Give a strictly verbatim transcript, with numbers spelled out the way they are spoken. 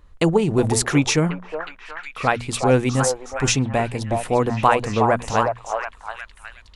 "Away with this creature!" cried His Worthiness, pushing back as before the bite of the reptile.